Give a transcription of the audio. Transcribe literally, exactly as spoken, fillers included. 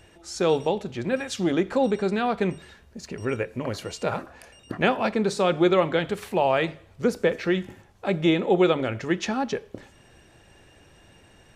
cell voltages. Now that's really cool because now I can, let's get rid of that noise for a start. Now I can decide whether I'm going to fly this battery again or whether I'm going to recharge it.